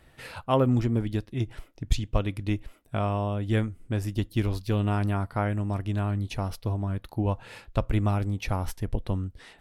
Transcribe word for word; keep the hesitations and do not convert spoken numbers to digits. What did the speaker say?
Ale můžeme vidět i ty případy, kdy je mezi děti rozdělená nějaká jenom marginální část toho majetku a ta primární část je potom